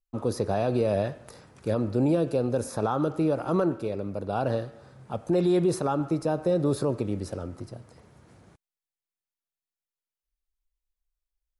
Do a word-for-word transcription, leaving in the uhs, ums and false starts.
हमको सिखाया गया है कि हम दुनिया के अंदर सलामती और अमन के अलंबरदार हैं, अपने लिए भी सलामती चाहते हैं, दूसरों के लिए भी सलामती चाहते हैं।